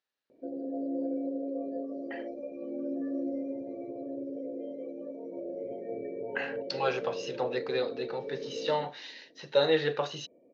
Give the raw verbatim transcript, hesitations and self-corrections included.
Moi, je participe dans des, co- des compétitions. Cette année, j'ai participé